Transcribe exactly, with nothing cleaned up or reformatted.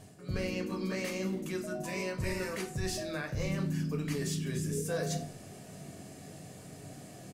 Man, but man, who gives a damn damn position I am? But the mistress is such